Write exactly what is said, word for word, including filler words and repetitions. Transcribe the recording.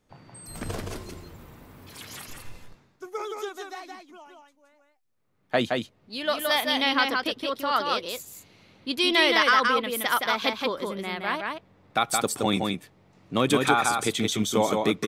Hey, hey. You lot you certainly know how, how to pick, pick your targets. targets. You do you know, know that Albion have set up their headquarters in there, right? That's, That's the point. point. Nigel Cass is pitching some sort of big